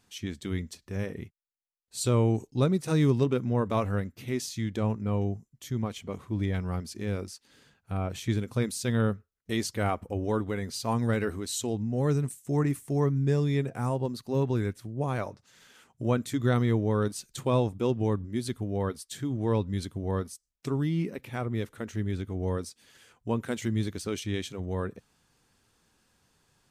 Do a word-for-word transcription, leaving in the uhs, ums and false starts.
she is doing today. So let me tell you a little bit more about her in case you don't know too much about who LeAnn Rimes is. Uh, she's an acclaimed singer, ASCAP award-winning songwriter who has sold more than forty-four million albums globally. That's wild. Won two Grammy Awards, twelve Billboard Music Awards, two World Music Awards, three Academy of Country Music Awards, one Country Music Association Award.